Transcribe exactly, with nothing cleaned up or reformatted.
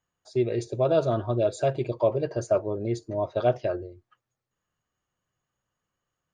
و استفاده از آنها در سطحی که قابل تصور نیست موافقت کرده‌ایم.